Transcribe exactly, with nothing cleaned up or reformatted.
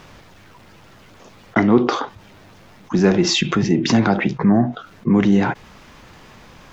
Un autre: vous avez supposé bien gratuitement Molière.